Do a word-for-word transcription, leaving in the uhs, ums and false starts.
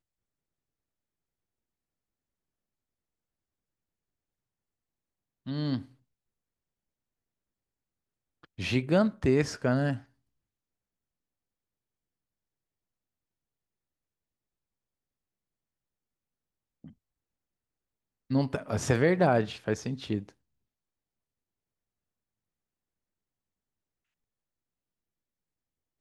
Hum, gigantesca, né? Não tá, isso é verdade, faz sentido.